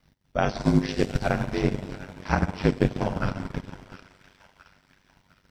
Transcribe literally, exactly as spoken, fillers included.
و از گوشت پرنده هر چه بخواهم